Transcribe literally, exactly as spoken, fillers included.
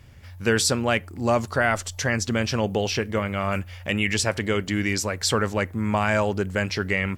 there's some like Lovecraft transdimensional bullshit going on, and you just have to go do these like sort of like mild adventure game